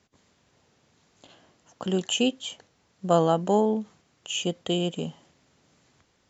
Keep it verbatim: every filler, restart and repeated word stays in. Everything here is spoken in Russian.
включить балабол четыре